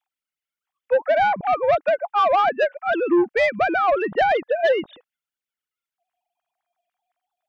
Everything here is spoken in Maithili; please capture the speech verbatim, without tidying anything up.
ओकरा भगवतक आवाजक अनुरूपे बनाओल जाइत अछि।